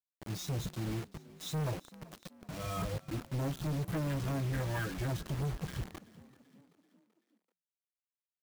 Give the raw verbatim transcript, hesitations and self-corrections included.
system. So, uh, most of the fans on here are adjustable.